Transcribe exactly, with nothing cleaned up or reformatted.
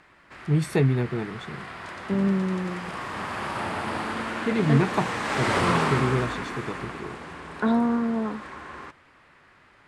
一切見なくなりましたね。うん。テレビなかったから、一人暮らししてた時は。ああ。